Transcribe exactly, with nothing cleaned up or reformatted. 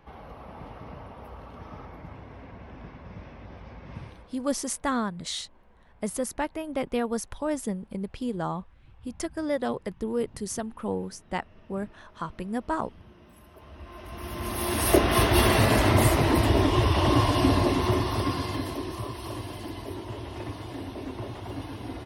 He was astonished, and suspecting that there was poison in the pilaw, he took a little and threw it to some crows that were hopping about.